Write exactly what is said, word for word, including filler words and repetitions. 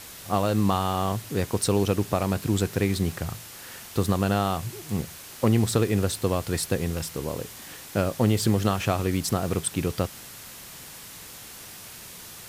ale má jako celou řadu parametrů, ze kterých vzniká. To znamená, oni museli investovat, vy jste investovali. Oni si možná šáhli víc na evropský dotace.